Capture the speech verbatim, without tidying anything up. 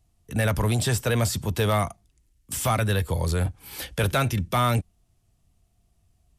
nella provincia estrema si poteva fare delle cose. Per tanti il punk